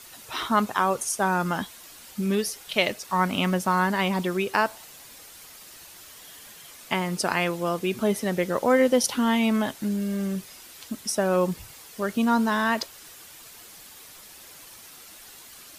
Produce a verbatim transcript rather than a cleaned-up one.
pump out some moose kits on Amazon. I had to re-up, and so I will be placing a bigger order this time. Mm, so working on that.